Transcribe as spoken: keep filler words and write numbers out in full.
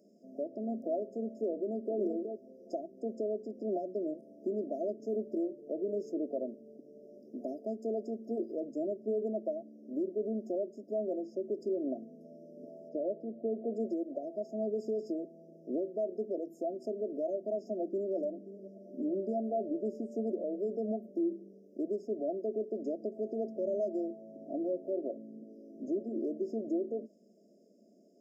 প্রথমে কয়েক চরিত্রে অভিনয় করলেও চারটি চলচ্চিত্রের মাধ্যমে তিনি বালক চরিত্রে অভিনয় শুরু করেন। ঢাকাই চলচ্চিত্রে এক জনপ্রিয় অভিনেতা দীর্ঘদিন চলচ্চিত্রাঙ্গনে সক্রিয় ছিলেন না। চলচ্চিত্র ঐক্যজোটে ঢাকা সমাবেশে এসে রোববার দুপুরে সেন্সরবোর্ড ঘেরাও করার সময় তিনি বলেন, ইন্ডিয়ান বা বিদেশি ছবির অবৈধ মুক্তি এদেশে বন্ধ করতে যত প্রতিবাদ করা লাগে আমরা করব। যদি এদেশের যৌতুক